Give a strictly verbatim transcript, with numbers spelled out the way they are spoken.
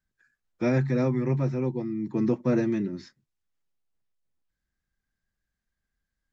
Cada vez que lavo mi ropa salgo con, con dos pares menos.